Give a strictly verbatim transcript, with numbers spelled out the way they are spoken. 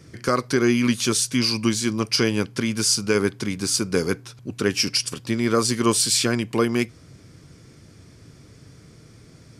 Cartera Ilića stižu do izjednačenja trideset devet trideset devet u trećoj četvrtini. Razigrao se sjajni playmaker